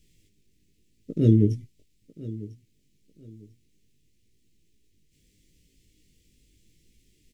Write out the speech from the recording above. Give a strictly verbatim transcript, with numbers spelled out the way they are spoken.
Anladım, anladım, anladım.